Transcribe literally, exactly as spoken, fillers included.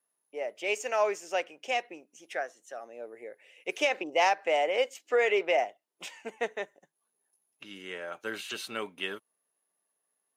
Yeah, Jason always is like, it can't be, he tries to tell me over here, it can't be that bad. It's pretty bad. Yeah, there's just no give.